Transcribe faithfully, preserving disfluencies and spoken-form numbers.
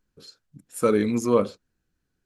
Sarayımız var.